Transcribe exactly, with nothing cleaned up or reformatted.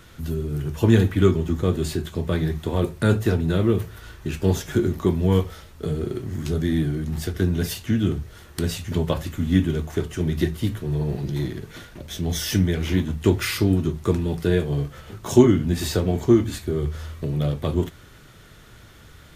de, le premier épilogue en tout cas de cette campagne électorale interminable. Et je pense que, comme moi, euh, vous avez une certaine lassitude, lassitude en particulier de la couverture médiatique. On, en, on est absolument submergé de talk shows, de commentaires euh, creux, nécessairement creux, puisqu'on n'a pas d'autre